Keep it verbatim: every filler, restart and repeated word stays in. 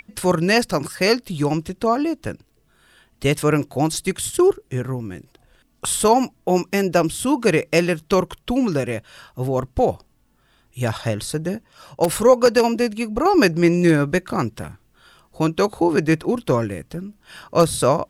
Het får nästan helt gömt i toaletten. Det var en konststycksur i rummet. Som om en dammsugare eller torktumlare var på. Jag hälsade och frågade om det gick bra med min nya bekanta. Hon tog huvudet ur toaletten och sa